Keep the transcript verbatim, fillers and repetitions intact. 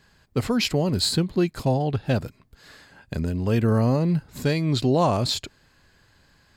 The first one is simply called Heaven, and then later on, Things Lost,